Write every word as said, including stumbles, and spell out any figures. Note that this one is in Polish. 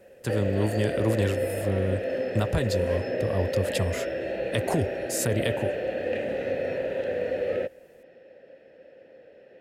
Równie, również w napędzie, bo to auto wciąż E Q z serii E Q.